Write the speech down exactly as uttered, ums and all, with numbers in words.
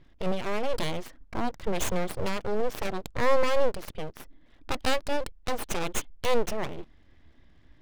In the early days, board commissioners not only settled all mining disputes, but acted as judge and jury.